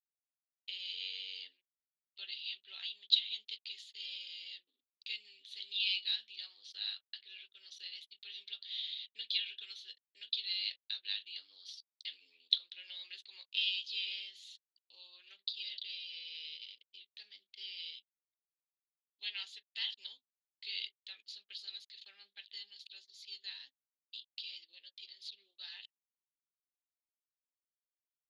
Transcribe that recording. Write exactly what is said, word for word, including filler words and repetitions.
Eh, por ejemplo, hay mucha gente que se que n se niega, digamos, a a querer reconocer esto y, por ejemplo, no quiere reconocer no quiere hablar, digamos, em, con pronombres como ellas, o no quiere directamente bueno, aceptar, ¿no? Que tam son personas que forman parte de nuestra sociedad y que, bueno, tienen su lugar.